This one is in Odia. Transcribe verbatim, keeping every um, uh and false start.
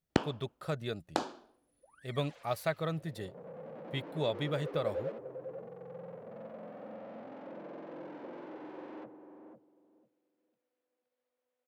ପିକୁକୁ ଦୁଃଖ ଦିଅନ୍ତି ଏବଂ ଆଶା କରନ୍ତି ଯେ ପିକୁ ଅବିବାହିତ ରହୁ ।